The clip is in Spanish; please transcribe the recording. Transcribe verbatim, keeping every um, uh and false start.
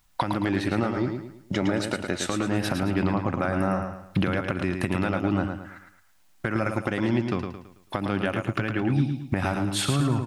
Cuando me lo hicieron a mí, yo me desperté solo en el salón y yo no me acordaba de nada. Yo había perdido, tenía una laguna. Pero la recuperé y me invitó. Cuando ya recuperé yo, uy, me dejaron solo.